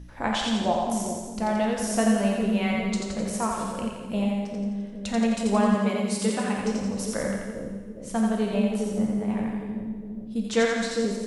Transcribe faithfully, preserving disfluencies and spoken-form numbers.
crashing waltz. D'Arnot suddenly began to play softly, and, turning to one of the men who stood behind him, whispered, "Somebody dances in there." He jerked his